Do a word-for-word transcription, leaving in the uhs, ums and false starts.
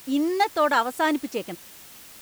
ഇന്നത്തോടെ അവസാനിപ്പിച്ചേക്കണം.